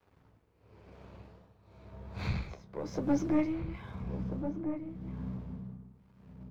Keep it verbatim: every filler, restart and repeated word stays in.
Способы сгорели. Способы сгорели.